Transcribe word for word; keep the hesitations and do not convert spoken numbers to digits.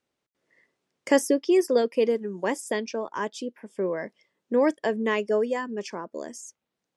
Kasuki is located in west-central Aichi Prefecture, north of Nagoya metropolis.